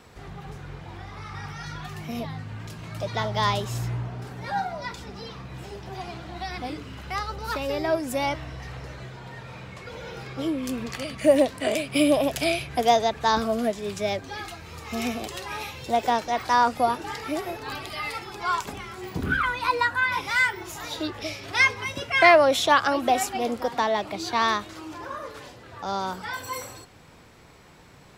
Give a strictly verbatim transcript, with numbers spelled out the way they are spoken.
Wait lang guys. Say hello, Zep. Nakakatawa si Zep. Nakakatawa. Pero siya ang best friend ko talaga siya. Oh.